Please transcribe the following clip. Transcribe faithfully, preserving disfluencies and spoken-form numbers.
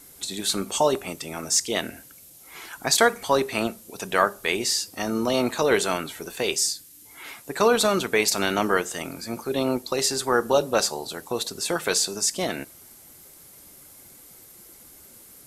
to do some poly painting on the skin. I start poly paint with a dark base and lay in color zones for the face. The color zones are based on a number of things, including places where blood vessels are close to the surface of the skin.